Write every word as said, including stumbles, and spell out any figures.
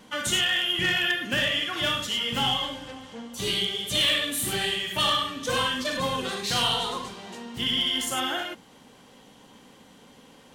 签约内容要记牢，体检随访专家不能少。第三。